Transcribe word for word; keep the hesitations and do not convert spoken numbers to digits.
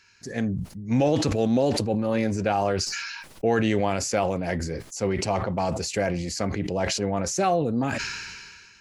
and multiple, multiple millions of dollars, or do you want to sell and exit? So we talk about the strategy. Some people actually want to sell, and my